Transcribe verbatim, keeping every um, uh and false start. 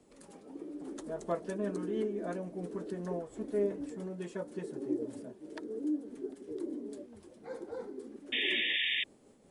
Iar partenerul ei are un concurs nouă sute și unul de șapte sute.